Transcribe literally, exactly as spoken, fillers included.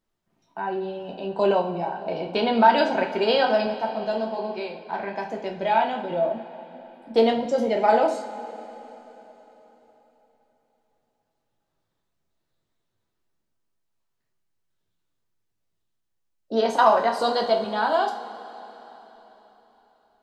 ahí en Colombia? Eh, ¿tienen varios recreos? Ahí me estás contando un poco que arrancaste temprano, pero ¿tienen muchos intervalos? ¿Y esas horas son determinadas?